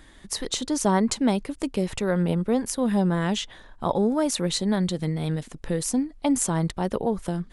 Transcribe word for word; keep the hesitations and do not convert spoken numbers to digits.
which are designed to make of the gift a remembrance or homage are always written under the name of the person and signed by the author.